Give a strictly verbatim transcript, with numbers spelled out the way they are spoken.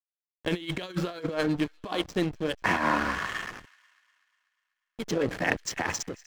And he goes over and just bites into it. Ah, you're doing fantastic.